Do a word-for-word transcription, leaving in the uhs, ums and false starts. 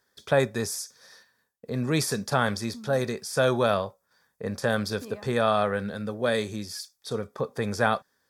He's played this in recent times. He's played it so well in terms of the yeah. P R and, and the way he's sort of put things out.